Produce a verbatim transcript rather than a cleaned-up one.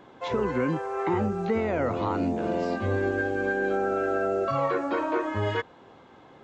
children and their Hondas.